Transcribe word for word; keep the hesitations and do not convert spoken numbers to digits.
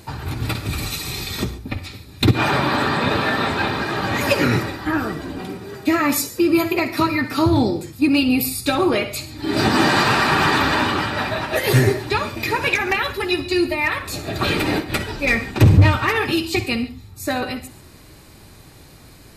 Guys, Phoebe, I think I caught your cold. You mean you stole it? Don't cover your mouth when you do that. Here, now I don't eat chicken, so it's...